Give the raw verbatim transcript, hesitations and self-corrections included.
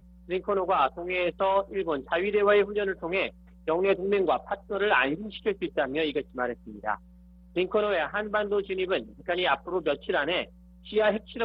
링컨호가 동해에서 일본 자위대와의 훈련을 통해 영내 동맹과 파트너를 안심시킬 수 있다며 이같이 말했습니다. 링컨호의 한반도 진입은 북한이 앞으로 며칠 안에 시야 핵실험